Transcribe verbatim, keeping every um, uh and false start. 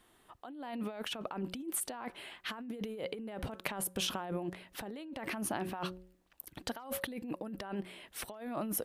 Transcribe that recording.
Online-Workshop am Dienstag haben wir dir in der Podcast-Beschreibung verlinkt. Da kannst du einfach draufklicken und dann freuen wir uns